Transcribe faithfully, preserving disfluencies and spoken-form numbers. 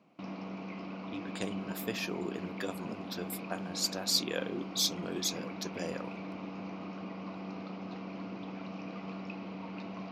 He became an official in the government of Anastasio Somoza Debayle.